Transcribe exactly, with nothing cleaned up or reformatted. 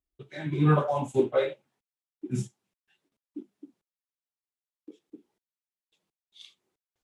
So tan b naught upon four pi is